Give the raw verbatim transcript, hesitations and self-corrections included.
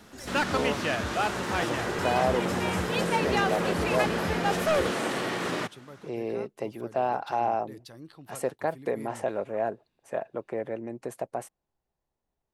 Znakomicie, bardzo fajnie. Z innej wioski przyjechaliśmy do sur. Eh, te ayuda a acercarte más a lo real, o sea, lo que realmente está pasando.